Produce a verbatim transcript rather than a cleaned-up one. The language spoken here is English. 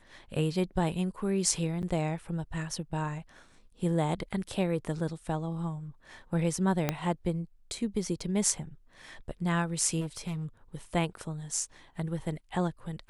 Aided by inquiries here and there from a passer-by, he led and carried the little fellow home, where his mother had been too busy to miss him, but now received him with thankfulness and with an eloquent